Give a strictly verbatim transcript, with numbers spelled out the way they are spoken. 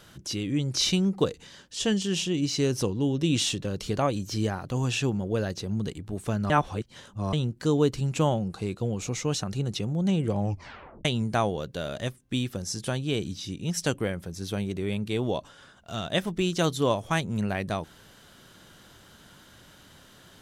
捷运轻轨，甚至是一些走路历史的铁道遗迹啊，都会是我们未来节目的一部分哦。欢迎各位听众可以跟我说说想听的节目内容，欢迎到我的 F B 粉丝专页以及 Instagram 粉丝专页留言给我。呃 ，F B 叫做欢迎来到。